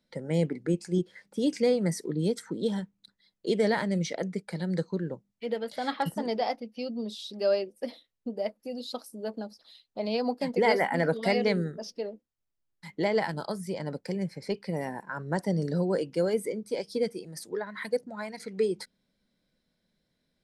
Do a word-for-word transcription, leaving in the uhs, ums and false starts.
تنمية بالبيت ليه، تيجي تلاقي مسؤوليات فوقيها، إيه ده لأ أنا مش قد الكلام ده كله. ايه ده؟ بس انا حاسه ان ده اتيتيود مش جواز. ده اتيتيود الشخص ذات نفسه. يعني هي ممكن لا تتجوز لا أنا سن صغير بتكلم، ومتبقاش كده. لا لا أنا قصدي أنا بتكلم في فكرة عامة، اللي هو الجواز أنت أكيد هتبقي مسؤولة عن حاجات معينة في البيت.